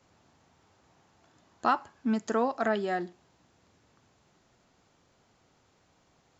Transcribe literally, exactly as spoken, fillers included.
паб метро рояль